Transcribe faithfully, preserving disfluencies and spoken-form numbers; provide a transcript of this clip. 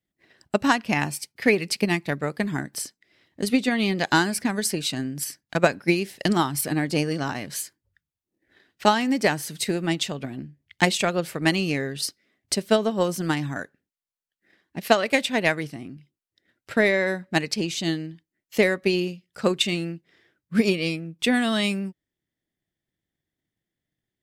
a podcast created to connect our broken hearts as we journey into honest conversations about grief and loss in our daily lives. Following the deaths of two of my children, I struggled for many years to fill the holes in my heart. I felt like I tried everything: prayer, meditation, therapy, coaching, reading, journaling.